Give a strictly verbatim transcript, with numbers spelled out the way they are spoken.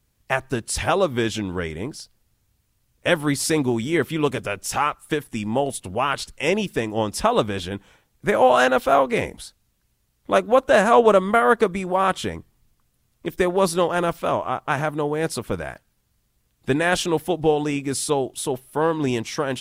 at the television ratings every single year. If you look at the top fifty most watched anything on television, they're all N F L games. Like, what the hell would America be watching if there was no N F L? I, I have no answer for that. The National Football League is so so firmly entrenched